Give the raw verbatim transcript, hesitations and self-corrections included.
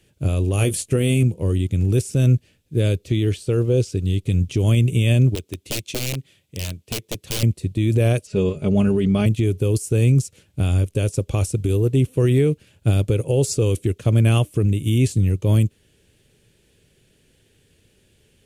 uh, live stream, or you can listen uh, to your service, and you can join in with the teaching and take the time to do that. So I want to remind you of those things, uh, if that's a possibility for you. Uh, but also, if you're coming out from the east and you're going